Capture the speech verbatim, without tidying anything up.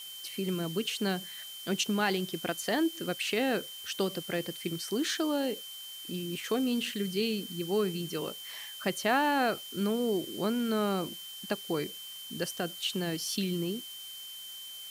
фильмы обычно очень маленький процент вообще что-то про этот фильм слышала, и еще меньше людей его видела. Хотя, ну, он такой достаточно сильный.